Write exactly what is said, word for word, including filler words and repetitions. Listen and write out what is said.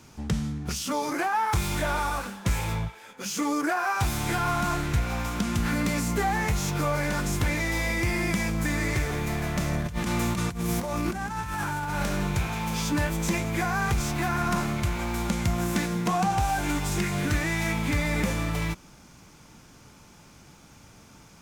Журавка, журавка, гніздечко, як світи, вона ж не втікачка від болю ці крики.